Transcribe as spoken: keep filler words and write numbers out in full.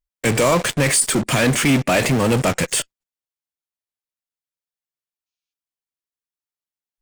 A dog next to pine tree biting on a bucket.